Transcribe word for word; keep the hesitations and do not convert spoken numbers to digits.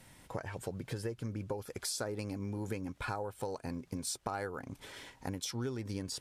quite helpful because they can be both exciting and moving and powerful and inspiring. And it's really the inspiration